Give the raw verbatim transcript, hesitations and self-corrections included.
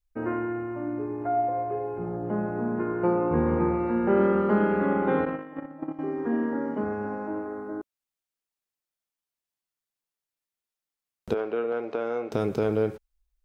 Dun, dun, dun, dun, dun, dun.